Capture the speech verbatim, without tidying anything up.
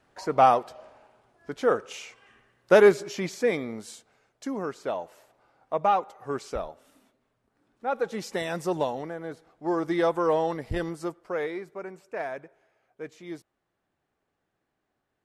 talks about the church. That is, she sings to herself, about herself. Not that she stands alone and is worthy of her own hymns of praise, but instead that she is